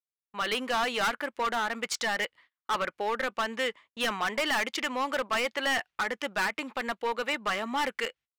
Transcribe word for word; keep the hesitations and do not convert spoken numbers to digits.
Malinga yorker போட ஆரம்பிச்சிட்டாரு. அவர் போடுற பந்து என் மண்டையில அடிச்சிடுமோங்கிற பயத்துல அடுத்து பேட்டிங் பண்ண போகவே பயமா இருக்கு.